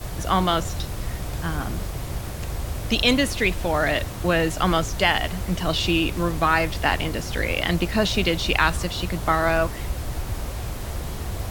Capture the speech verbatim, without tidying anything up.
was almost, um, the industry for it was almost dead until she revived that industry. And because she did, she asked if she could borrow